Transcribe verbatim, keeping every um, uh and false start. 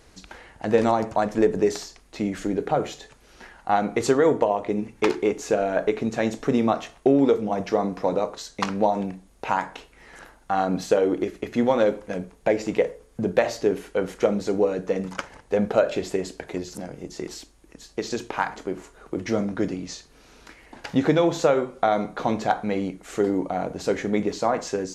and then I, I deliver this to you through the post. Um, it's a real bargain. It, it's, uh, it contains pretty much all of my drum products in one pack. Um, so if, if you want to you know, basically get the best of, of Drums the Word, then then purchase this, because you know, it's, it's, it's, it's just packed with, with drum goodies. You can also um, contact me through uh, the social media sites. There's